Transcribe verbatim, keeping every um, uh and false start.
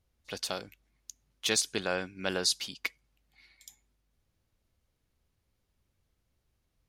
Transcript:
Plateau, just below Miller's Peak.